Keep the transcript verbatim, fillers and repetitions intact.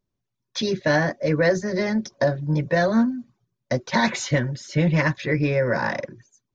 Tifa, a resident of Nibelheim, attacks him soon after he arrives.